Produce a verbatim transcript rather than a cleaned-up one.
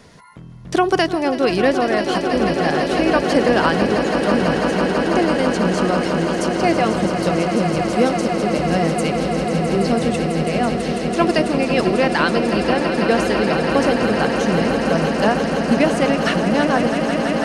트럼프 대통령도 이래저래 바쁩니다. 최일업체들 안으로 걱정이 많지만 흔들리는 증시와 경기 침체에 대한 걱정에 대응해 부양책도 내놔야지 문서주 중인데요. 트럼프 대통령이 올해 남은 기간 급여세를 영 퍼센트로 낮추는, 그러니까 급여세를 감면하는